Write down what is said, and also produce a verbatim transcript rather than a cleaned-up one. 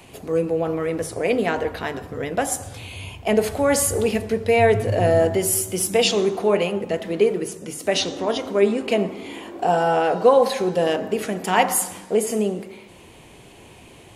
marimba one marimbas or any other kind of marimbas. And of course, we have prepared uh, this, this special recording that we did with this special project where you can uh, go through the different types, listening